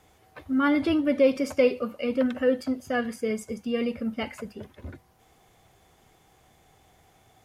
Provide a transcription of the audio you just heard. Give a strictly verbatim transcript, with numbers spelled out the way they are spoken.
Managing the data state of idempotent services is the only complexity.